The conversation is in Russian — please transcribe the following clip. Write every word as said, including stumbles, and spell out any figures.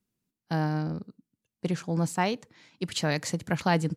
э, перешел на сайт, и почему я, кстати, прошла один